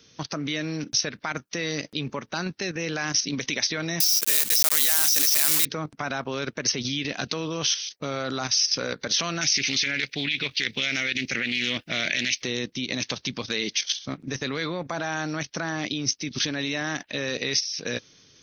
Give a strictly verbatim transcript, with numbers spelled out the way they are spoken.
también ser parte importante de las investigaciones eh, desarrolladas en ese ámbito para poder perseguir a todas uh, las uh, personas y funcionarios públicos que puedan haber intervenido uh, en, este, en estos tipos de hechos, ¿no? Desde luego, para nuestra institucionalidad eh, es... Eh,